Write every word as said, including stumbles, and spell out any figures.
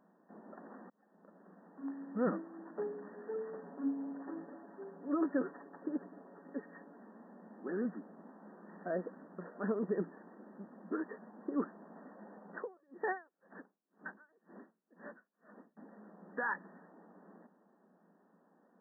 うんどうしよう Where is he? I found him, but he was torn in half. That